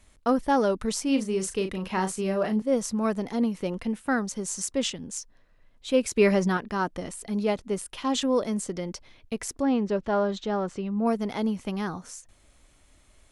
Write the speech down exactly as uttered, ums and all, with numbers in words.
Othello perceives the escaping Cassio, and this, more than anything, confirms his suspicions. Shakespeare has not got this, and yet this casual incident explains Othello's jealousy more than anything else.